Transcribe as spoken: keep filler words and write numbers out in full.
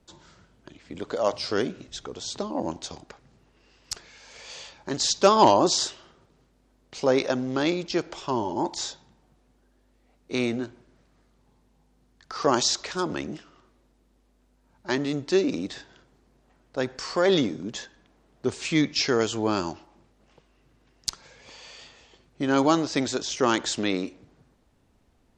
And if you look at our tree, it's got a star on top. And stars play a major part in Christ's coming, and indeed they prelude the future as well. You know, one of the things that strikes me